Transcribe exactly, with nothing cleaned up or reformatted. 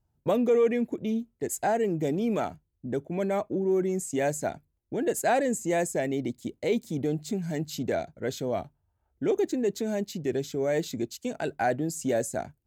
ɓangarorin kuɗi da tsarin ganima da kuma na'urorin siyasa, wanda tsarin siyasa ne da ke aiki don cin hanci da rashawa. Lokacin da cin hanci da rashawa ya shiga cikin al'adun siyasa,